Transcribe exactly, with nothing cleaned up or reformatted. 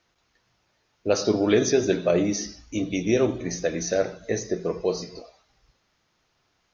Las turbulencias del país impidieron cristalizar este propósito.